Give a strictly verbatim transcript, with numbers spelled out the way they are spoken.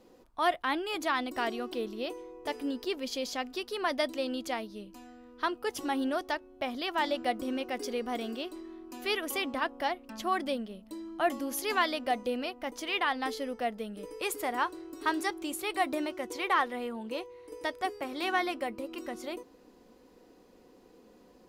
और अन्य जानकारियों के लिए तकनीकी विशेषज्ञ की मदद लेनी चाहिए। हम कुछ महीनों तक पहले वाले गड्ढे में कचरे भरेंगे, फिर उसे ढक कर छोड़ देंगे और दूसरे वाले गड्ढे में कचरे डालना शुरू कर देंगे। इस तरह हम जब तीसरे गड्ढे में कचरे डाल रहे होंगे तब तक पहले वाले गड्ढे के कचरे